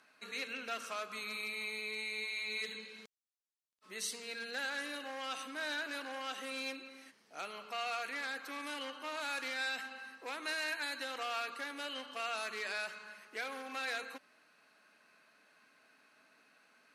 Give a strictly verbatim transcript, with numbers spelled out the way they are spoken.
خبير. بسم الله الرحمن الرحيم. القارعة ما القارعة وما أدراك ما القارعة يوم يكون